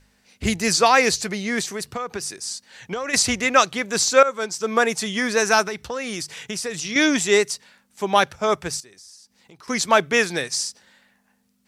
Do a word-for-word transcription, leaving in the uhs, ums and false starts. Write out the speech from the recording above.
He desires to be used for his purposes. Notice he did not give the servants the money to use as they please. He says, use it for my purposes. Increase my business.